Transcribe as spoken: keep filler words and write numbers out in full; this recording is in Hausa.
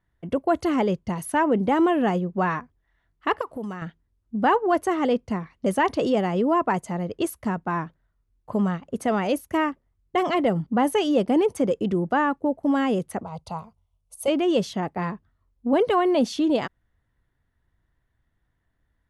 duk wata halitta samun damar rayuwa. Haka kuma, babu wata halitta da za ta iya rayuwa ba tare da iska ba, kuma ita ma iska ɗan adam ba zai iya ganinta da ido ba ko kuma ya taɓa ta, sai dai ya shaƙa, wanda wannan shi ne